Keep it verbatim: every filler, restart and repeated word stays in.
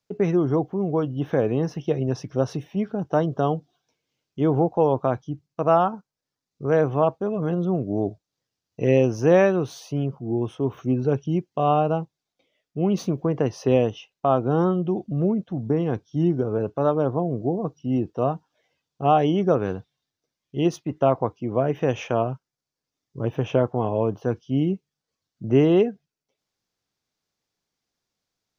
Se perder o jogo por um gol de diferença, que ainda se classifica, tá? Então, eu vou colocar aqui para levar pelo menos um gol. É zero vírgula cinco gols sofridos aqui para um vírgula cinquenta e sete. Pagando muito bem aqui, galera, para levar um gol aqui, tá? Aí, galera, esse pitaco aqui vai fechar. Vai fechar com a odds aqui de